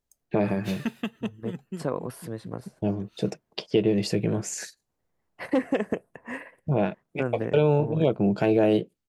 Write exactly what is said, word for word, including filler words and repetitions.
はいはいはい。めっちゃおすすめします。あのちょっと聞けるようにしておきます。まあ、やっぱこれなんで、も音もう、楽も海外